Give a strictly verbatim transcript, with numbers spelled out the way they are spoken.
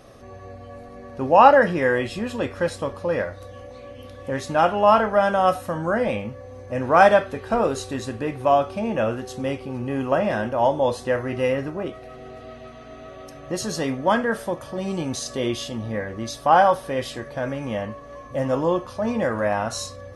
The water here is usually crystal clear. There's not a lot of runoff from rain, and right up the coast is a big volcano that's making new land almost every day of the week. This is a wonderful cleaning station here. These filefish are coming in, and the little cleaner wrasse